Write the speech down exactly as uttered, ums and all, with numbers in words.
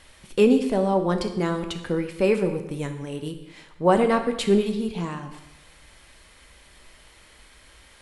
If any fellow wanted now to curry favor with the young lady, what an opportunity he'd have.